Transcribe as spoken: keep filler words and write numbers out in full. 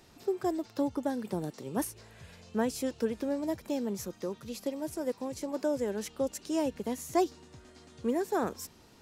いっぷんかんのトーク番組となっております。毎週取り留めもなくテーマに沿ってお送りしておりますので、今週もどうぞよろしくお付き合いください。皆さん